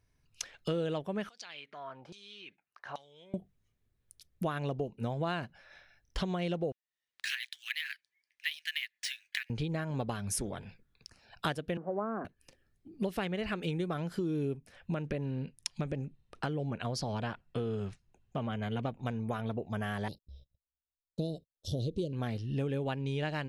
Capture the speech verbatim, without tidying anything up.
เออ เราก็ไม่เข้าใจตอนที่เขา วางระบบเนาะว่า ทำไมระบบ ขายตั๋วเนี่ย ในอินเทอร์เน็ตถึงกันที่นั่งมาบางส่วน อาจจะเป็นเพราะว่ารถไฟไม่ได้ทำเองด้วยมั้ง คือมันเป็น มันเป็นอารมณ์เหมือน outsource อะ เออ ประมาณนั้น แล้วแบบมันวางระบบมานานแล้ว ก็ขอให้เปลี่ยนใหม่เร็ว ๆ วันนี้แล้วกัน